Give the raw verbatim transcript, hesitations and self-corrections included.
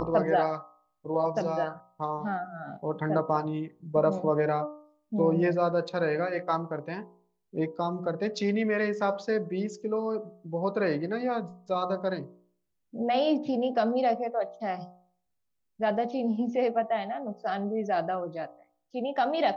सब्जा, वगैरह, रूह अफ़ज़ा। सब्जा। हाँ, हाँ हाँ और ठंडा सब्जा। पानी, बर्फ हम्म। वगैरह। तो ये हम्म। ज्यादा अच्छा रहेगा। एक काम करते हैं, एक काम करते हैं, चीनी मेरे हिसाब से बीस किलो बहुत रहेगी ना, या ज्यादा करें? नहीं, चीनी कम ही रखे तो अच्छा है। ज्यादा चीनी से पता है ना नुकसान भी ज्यादा हो जाता है। चीनी कम ही रख